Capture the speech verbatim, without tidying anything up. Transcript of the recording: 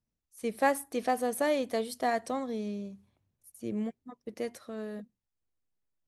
C'est face, t'es face à ça et t'as juste à attendre et c'est moins peut-être. euh,